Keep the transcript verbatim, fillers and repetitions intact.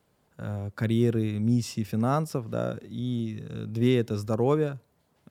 карьеры, миссии, финансов, да, и две — это здоровье,